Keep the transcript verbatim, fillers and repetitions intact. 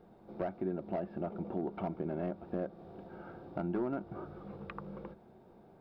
bracket into place and I can pull the pump in and out without undoing it.